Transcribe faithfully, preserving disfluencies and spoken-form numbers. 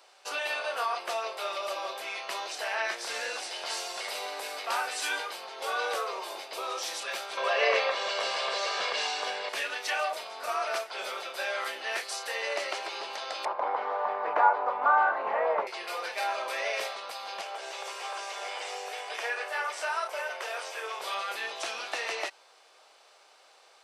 Living off of the people's taxes. By the soup, whoa, whoa, she slipped away. Billy Joe caught up to her the very next day. They got the money, hey, you know they got away. They're headed down south and they're still running today.